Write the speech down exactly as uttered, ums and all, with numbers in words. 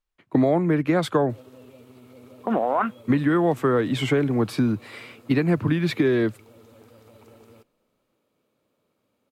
Godmorgen, Mette Gjerskov. Godmorgen. Miljøordfører i Socialdemokratiet. I den her politiske